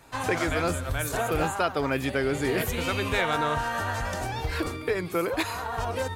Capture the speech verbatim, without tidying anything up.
Sai che sono, sono stata una gita così. Eh, cosa vendevano? Pentole.